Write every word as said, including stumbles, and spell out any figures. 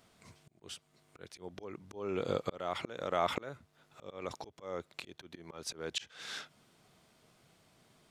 recimo bolj, bolj rahle, rahle, lahko pa kje tudi malce več